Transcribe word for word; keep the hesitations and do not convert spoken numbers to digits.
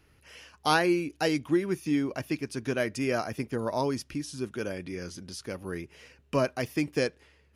I I agree with you. I think it's a good idea. I think there are always pieces of good ideas in Discovery, but I think that